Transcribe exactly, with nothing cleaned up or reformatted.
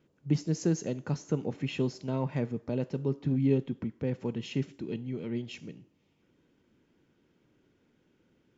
Businesses and custom officials now have a palatable two year to prepare for the shift to a new arrangement